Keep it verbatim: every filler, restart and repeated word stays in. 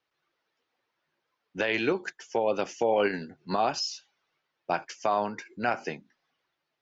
They looked for the fallen moth, but found nothing.